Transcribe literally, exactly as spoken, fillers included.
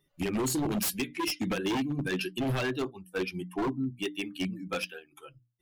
Wir müssen uns wirklich überlegen, welche Inhalte und welche Methoden wir dem gegenüberstellen können.